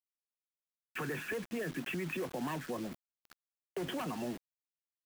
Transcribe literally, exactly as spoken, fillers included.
for the safety and security of Omanfoɔ no. Otu anamo.